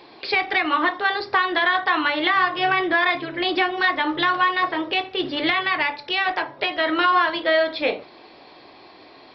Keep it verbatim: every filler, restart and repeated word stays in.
ક્ષેત્રે મહત્વનું સ્થાન ધરાવતા મહિલા આગેવાન દ્વારા ચૂંટણી જંગમાં ઝંપલાવવાના સંકેતથી જિલ્લાના રાજકીય તખતે ગરમાવો આવી ગયો છે।